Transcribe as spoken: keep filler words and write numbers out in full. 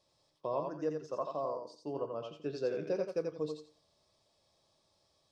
فعمرو دياب بصراحة أسطورة، ما شُفتش زيه. أنت إيه رأيك في تامر حسني؟